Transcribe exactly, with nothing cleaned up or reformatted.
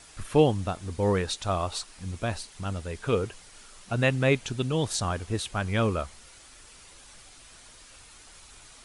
performed that laborious task in the best manner they could, and then made to the north side of Hispaniola.